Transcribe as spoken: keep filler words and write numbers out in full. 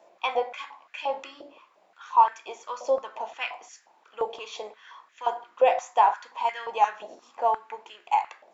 and the cabby haunt is also the perfect location for Grab staff to peddle their vehicle booking app.